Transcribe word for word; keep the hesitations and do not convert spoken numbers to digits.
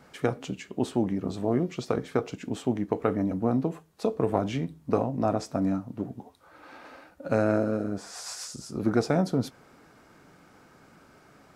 świadczyć usługi rozwoju, przestaje świadczyć usługi poprawiania błędów, co prowadzi do narastania długu. Z wygasającym